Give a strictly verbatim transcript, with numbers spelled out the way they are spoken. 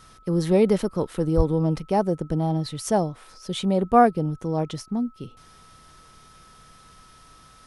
It was very difficult for the old woman to gather the bananas herself, so she made a bargain with the largest monkey.